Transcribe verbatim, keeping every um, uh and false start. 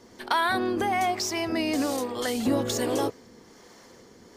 Anteeksi minulle juoksella.